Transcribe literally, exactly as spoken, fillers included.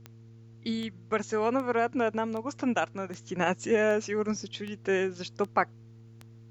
И Барселона, вероятно, е една много стандартна дестинация. Сигурно се чудите защо пак